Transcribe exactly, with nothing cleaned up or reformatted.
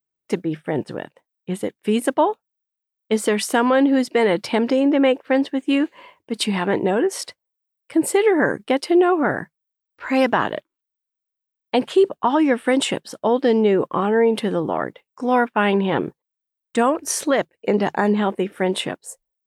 to be friends with? Is it feasible? Is there someone who's been attempting to make friends with you, but you haven't noticed? Consider her. Get to know her. Pray about it. And keep all your friendships, old and new, honoring to the Lord, glorifying Him. Don't slip into unhealthy friendships.